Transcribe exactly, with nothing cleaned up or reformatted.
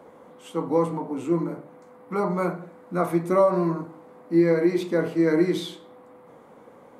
στον κόσμο που ζούμε. Βλέπουμε να φυτρώνουν ιερείς και αρχιερείς